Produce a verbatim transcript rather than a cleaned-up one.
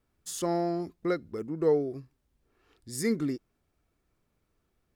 sɔŋ kple gbeɖuɖɔwo. Zingli